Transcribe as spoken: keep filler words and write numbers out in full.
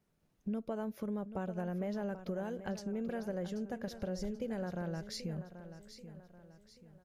No poden formar part de la mesa electoral els membres de la Junta que es presentin a la reelecció.